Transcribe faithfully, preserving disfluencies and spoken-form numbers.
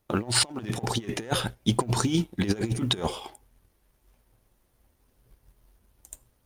L'ensemble des propriétaires, y compris les agriculteurs.